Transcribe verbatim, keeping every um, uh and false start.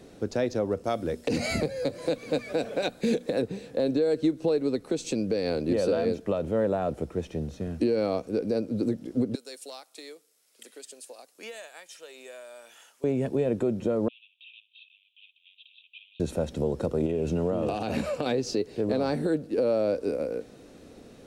Potato Republic. and, and Derek, you played with a Christian band, you yeah, say. Lamb's Blood, very loud for Christians, yeah. Yeah, and did they flock to you? Did the Christians flock? Yeah, actually, uh, we, we had a good uh, this festival a couple of years in a row. I, I see. And I heard uh, uh,